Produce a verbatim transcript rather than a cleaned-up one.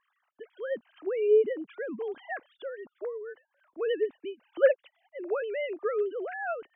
The sled swayed and trembled, half started forward. One of his feet slipped, and one man groaned aloud.